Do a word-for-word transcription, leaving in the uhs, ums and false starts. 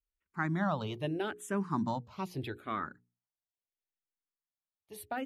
primarily the not-so-humble passenger car. Despite